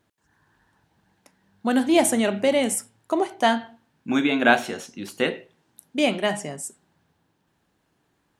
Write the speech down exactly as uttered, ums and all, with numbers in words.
Buenos días, señor Pérez. ¿Cómo está? Muy bien, gracias. ¿Y usted? Bien, gracias.